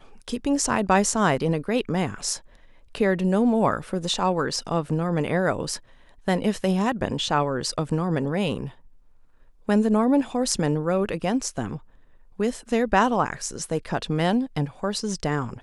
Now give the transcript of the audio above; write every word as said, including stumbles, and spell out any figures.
keeping side by side in a great mass, cared no more for the showers of Norman arrows than if they had been showers of Norman rain. When the Norman horsemen rode against them, with their battle-axes they cut men and horses down,